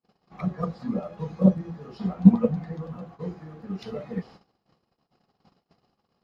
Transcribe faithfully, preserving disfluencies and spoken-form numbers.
La cápsula atópoca heteroselangula queda una propia heteroselajes.